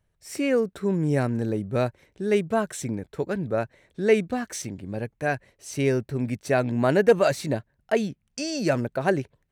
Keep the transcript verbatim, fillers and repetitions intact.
ꯁꯦꯜ-ꯊꯨꯝ ꯌꯥꯝꯅ ꯂꯩꯕ ꯂꯩꯕꯥꯛꯁꯤꯡꯅ ꯊꯣꯛꯍꯟꯕ ꯂꯩꯕꯥꯛꯁꯤꯡꯒꯤ ꯃꯔꯛꯇ ꯁꯦꯜ-ꯊꯨꯝꯒꯤ ꯆꯥꯡ ꯃꯥꯟꯅꯗꯕ ꯑꯁꯤꯅ ꯑꯩ ꯏ ꯌꯥꯝꯅ ꯀꯥꯍꯜꯂꯤ꯫